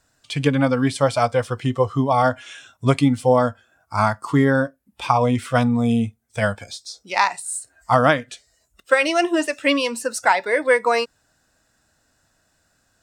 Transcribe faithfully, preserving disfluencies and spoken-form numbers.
to get another resource out there for people who are looking for uh, queer, poly-friendly therapists. Yes. All right. For anyone who is a premium subscriber, we're going